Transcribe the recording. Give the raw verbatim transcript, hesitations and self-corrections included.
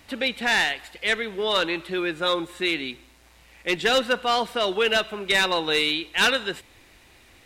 to be taxed, every one into his own city. And Joseph also went up from Galilee, out of the